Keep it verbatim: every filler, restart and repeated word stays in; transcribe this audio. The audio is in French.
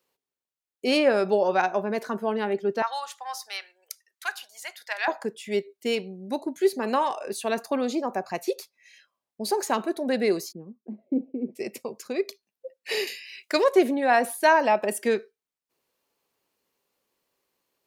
Et heu, bon, on va on va mettre un peu en lien avec le tarot, je pense, mais mmh, toi, tu disais tout à l'heure que tu étais beaucoup plus maintenant, heu, sur l'astrologie dans ta pratique. On sent que c'est un peu ton bébé aussi, hein. C'est ton truc. Comment tu es venue à ça, là? Parce que